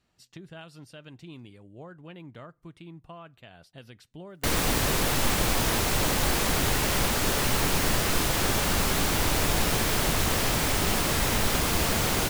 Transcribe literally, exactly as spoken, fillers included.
twenty seventeen, the award-winning Dark Poutine podcast has explored the...